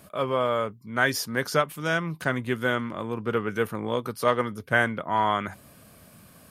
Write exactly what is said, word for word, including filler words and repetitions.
of a nice mix up for them, kind of give them a little bit of a different look. It's all going to depend on